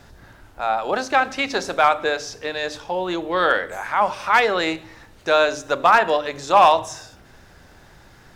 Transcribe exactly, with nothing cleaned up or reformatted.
Uh, what does God teach us about this in His holy word? How highly does the Bible exalt